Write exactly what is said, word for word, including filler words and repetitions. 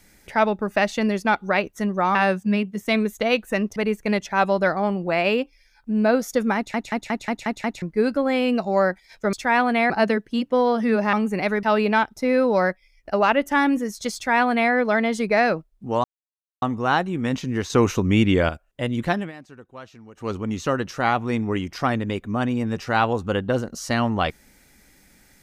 travel profession. There's not rights and wrongs. I've made the same mistakes and everybody's going to travel their own way. Most of my try, try, try, try, try, try, from Googling or from trial and error, other people who have and every tell you not to, or a lot of times it's just trial and error, learn as you go. Well, I'm glad you mentioned your social media, and you kind of answered a question, which was when you started traveling, were you trying to make money in the travels? But it doesn't sound like